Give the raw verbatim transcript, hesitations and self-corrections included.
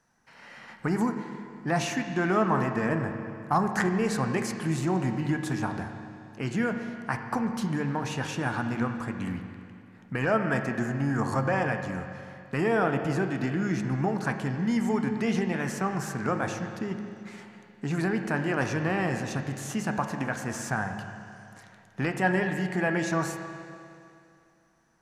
Voyez-vous, la chute de l'homme en Éden a entraîné son exclusion du milieu de ce jardin. Et Dieu a continuellement cherché à ramener l'homme près de lui. Mais l'homme était devenu rebelle à Dieu. D'ailleurs, l'épisode du déluge nous montre à quel niveau de dégénérescence l'homme a chuté. Et je vous invite à lire la Genèse, chapitre six, à partir du verset cinq. L'Éternel vit que la méchanceté